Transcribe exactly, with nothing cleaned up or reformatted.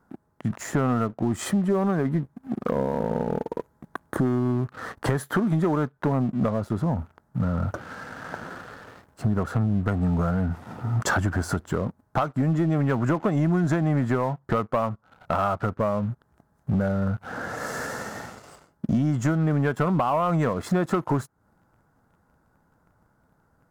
출연을 했고, 심지어는 여기 어, 그 게스트로 굉장히 오랫동안 나갔어서 네. 김기덕 선배님과는 자주 뵀었죠. 박윤지님은요, 무조건 이문세님이죠. 별밤. 아, 별밤. 네. 이준님은요, 저는 마왕이요. 신해철 고스